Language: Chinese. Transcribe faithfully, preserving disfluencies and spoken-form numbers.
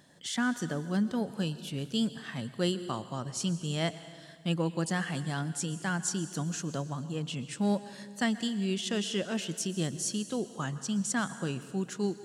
沙子的温度会决定海龟宝宝的性别。美国国家海洋及大气总署的网页指出，在低于摄氏 二十七点七度环境下会孵出